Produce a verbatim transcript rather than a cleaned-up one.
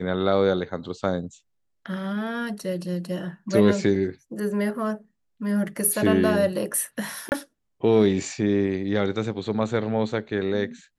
tiene al lado de Alejandro Sáenz. Ah, ya, ya, ya. Tuve Bueno, sí, es mejor, mejor que estar al lado sí. del ex. Uy, sí, y ahorita se puso más hermosa que el ex.